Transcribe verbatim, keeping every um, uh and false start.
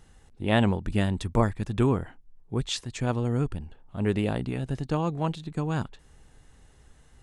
The animal began to bark at the door, which the traveler opened, under the idea that the dog wanted to go out.